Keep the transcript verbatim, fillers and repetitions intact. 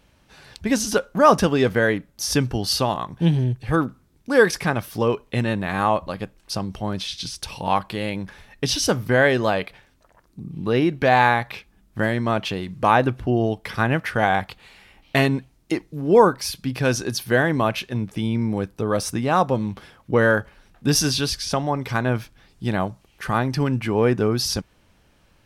Because it's a, relatively a very simple song. Mm-hmm. Her lyrics kind of float in and out. Like at some points she's just talking. It's just a very like laid back, very much a by the pool kind of track. And it works because it's very much in theme with the rest of the album, where this is just someone kind of, you know, trying to enjoy those sim-